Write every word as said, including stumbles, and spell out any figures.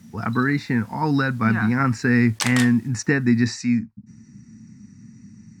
collaboration, all led by yeah. Beyonce, and instead they just see